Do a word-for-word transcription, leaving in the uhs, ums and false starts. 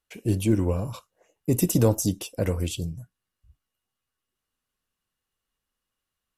et Dieulouard étaient identiques à l'origine.